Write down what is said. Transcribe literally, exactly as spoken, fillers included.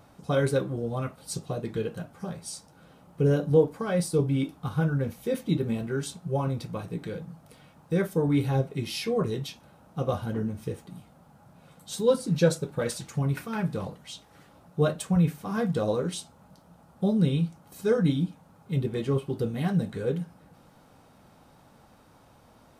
suppliers that will want to supply the good at that price. But at that low price, there'll be one hundred fifty demanders wanting to buy the good. Therefore, we have a shortage of one hundred fifty. So let's adjust the price to twenty-five dollars. Well, at twenty-five dollars, only thirty individuals will demand the good,